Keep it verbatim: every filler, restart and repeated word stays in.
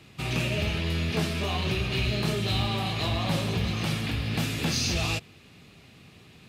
falling in love.